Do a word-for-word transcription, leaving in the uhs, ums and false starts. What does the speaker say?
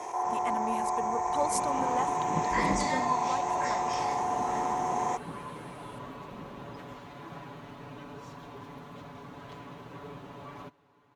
The enemy has been repulsed on the left and defeated on the right flank.